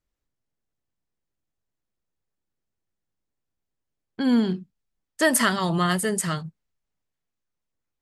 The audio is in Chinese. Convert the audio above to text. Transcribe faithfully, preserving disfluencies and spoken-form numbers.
嗯，正常好吗？正常。